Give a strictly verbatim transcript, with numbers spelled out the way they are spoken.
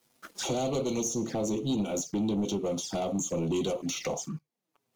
Färber benutzen Casein als Bindemittel beim Färben von Leder und Stoffen.